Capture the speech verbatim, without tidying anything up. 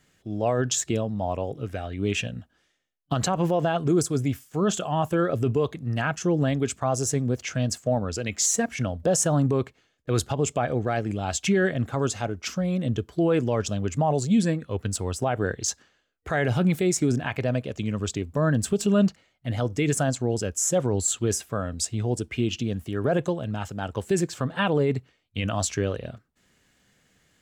large-scale model evaluation. On top of all that, Lewis was the first author of the book Natural Language Processing with Transformers, an exceptional best-selling book that was published by O'Reilly last year and covers how to train and deploy large language models using open source libraries. Prior to Hugging Face, he was an academic at the University of Bern in Switzerland and held data science roles at several Swiss firms. He holds a P H D in theoretical and mathematical physics from Adelaide in Australia.